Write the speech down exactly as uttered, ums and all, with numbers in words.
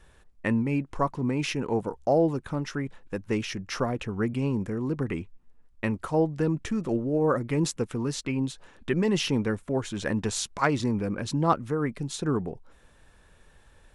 and made proclamation over all the country that they should try to regain their liberty, and called them to the war against the Philistines, diminishing their forces and despising them as not very considerable.